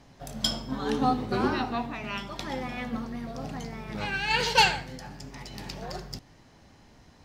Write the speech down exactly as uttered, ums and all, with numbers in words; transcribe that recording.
Mọi hôm có có khoai lang, có khoai lang mà hôm nay không có khoai lang.